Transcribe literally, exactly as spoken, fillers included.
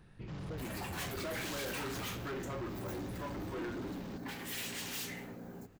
It's actually a Freddie Hubbard plane, trumpet player.